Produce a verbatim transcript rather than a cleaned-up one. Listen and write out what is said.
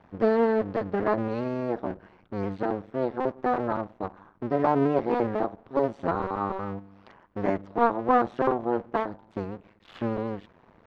de, de, de la mer. Ils offrirent à l'enfant de la mer et leur présent. Les trois rois sont repartis sous